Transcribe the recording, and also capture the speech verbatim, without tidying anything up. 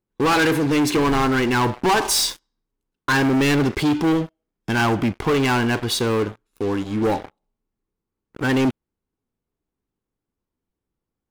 A lot of different things going on right now, but I'm a man of the people, and I will be putting out an episode for you all. My name